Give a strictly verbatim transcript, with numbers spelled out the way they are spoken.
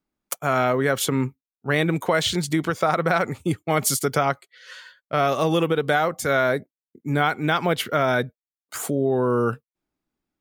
Uh, we have some random questions Duper thought about, and he wants us to talk uh, a little bit about. Uh, not not much uh, for